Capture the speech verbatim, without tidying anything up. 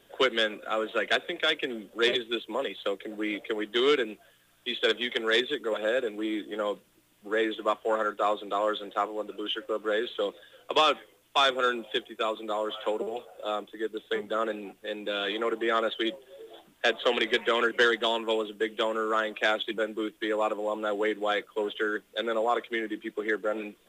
equipment, I was like, I think I can raise this money. So can we can we do it? And he said, if you can raise it, go ahead. And we, you know, raised about four hundred thousand dollars on top of what the Booster Club raised. So about five hundred fifty thousand dollars total um, to get this thing done. And, and uh, you know, to be honest, we had so many good donors. Barry Gallenville was a big donor, Ryan Cassidy, Ben Boothby, a lot of alumni, Wade White, Closter, and then a lot of community people here. Brendan